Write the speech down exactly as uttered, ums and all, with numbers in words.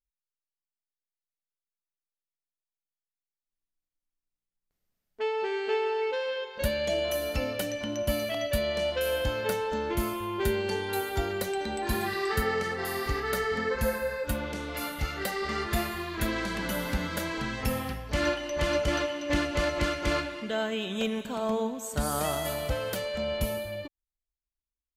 ได้ยินเขาสา